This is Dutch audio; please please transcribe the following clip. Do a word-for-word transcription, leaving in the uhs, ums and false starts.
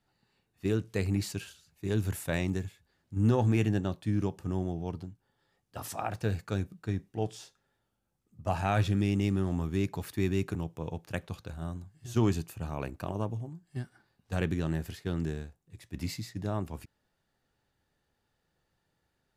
veel technischer, veel verfijnder, nog meer in de natuur opgenomen worden. Dat vaartuig kan je, kan je plots bagage meenemen om een week of twee weken op, op trektocht te gaan. Ja. Zo is het verhaal in Canada begonnen. Ja. Daar heb ik dan in verschillende expedities gedaan. Van